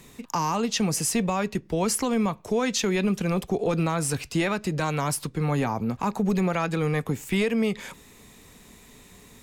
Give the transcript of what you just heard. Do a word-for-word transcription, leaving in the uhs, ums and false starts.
ali ćemo se svi baviti poslovima koji će u jednom trenutku od nas zahtijevati da nastupimo javno. Ako budemo radili u nekoj firmi